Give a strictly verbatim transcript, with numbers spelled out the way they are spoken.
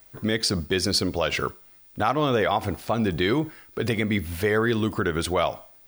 mix of business and pleasure. Not only are they often fun to do, but they can be very lucrative as well.